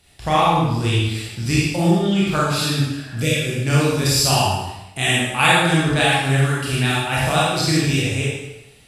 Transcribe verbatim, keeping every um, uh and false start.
probably the only person that would know this song. And I remember back whenever it came out, I thought it was going to be a hit.